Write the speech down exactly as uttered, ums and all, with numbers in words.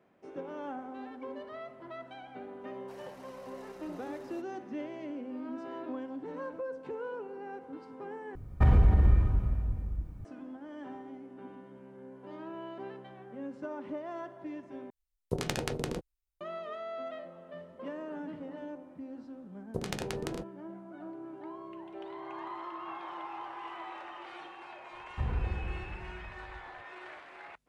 Back to the days when life was cool, life was fine. Yes, I had peace of yeah, I had peace of mind.